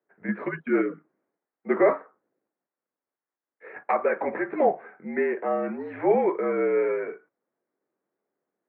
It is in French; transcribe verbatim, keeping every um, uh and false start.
Des trucs... euh, De quoi? Ah bah complètement, mais à un niveau... euh,